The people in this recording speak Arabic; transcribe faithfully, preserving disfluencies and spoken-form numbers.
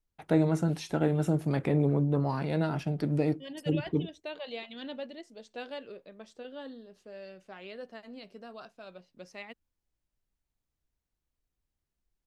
محتاجة مثلا تشتغلي مثلا في مكان لمدة معينة عشان تبدأي انا تكسبي دلوقتي خبرة. بشتغل، يعني وانا بدرس بشتغل بشتغل في في عيادة تانية كده، واقفة بس- بساعد